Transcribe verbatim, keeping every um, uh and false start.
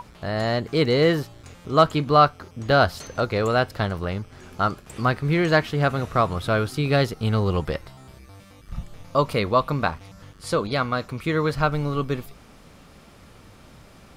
And it is Lucky Block Dust. Okay, well that's kind of lame. Um, my computer's actually having a problem, so I will see you guys in a little bit. Okay, welcome back. So yeah, my computer was having a little bit of